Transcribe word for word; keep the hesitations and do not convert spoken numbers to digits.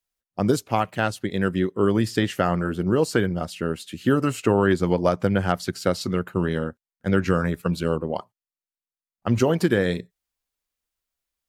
On this podcast, we interview early-stage founders and real estate investors to hear their stories of what led them to have success in their career and their journey from zero to one. I'm joined today